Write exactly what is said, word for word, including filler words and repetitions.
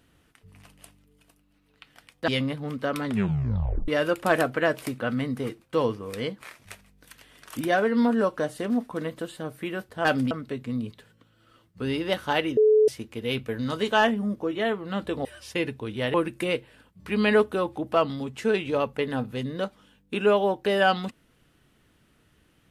También es un tamaño apropiado para prácticamente todo, ¿eh? Y ya veremos lo que hacemos con estos zafiros tan pequeñitos. Podéis dejar y si queréis, pero no digáis un collar, no tengo que hacer collar, porque primero que ocupan mucho y yo apenas vendo, y luego queda mucho.